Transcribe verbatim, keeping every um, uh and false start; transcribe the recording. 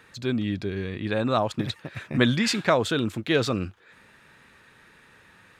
den i et, øh, i et andet afsnit. Men leasingkarusellen fungerer sådan,